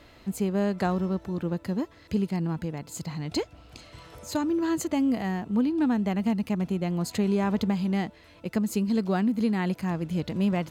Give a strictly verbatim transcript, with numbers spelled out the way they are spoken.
සේව ගෞරව පූර්වකව පිළිගන්නවා අපේ වැඩසටහනට. ස්වාමින් වහන්සේ දැන් මුලින්ම මම දැනගන්න කැමතියි දැන් ඕස්ට්‍රේලියාවට මැහෙන එකම සිංහල ගුවන්විදුලි නාලිකාව විදිහට මේ